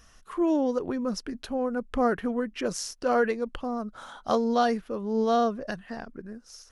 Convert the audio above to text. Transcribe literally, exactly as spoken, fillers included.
Cruel that we must be torn apart who were just starting upon a life of love and happiness.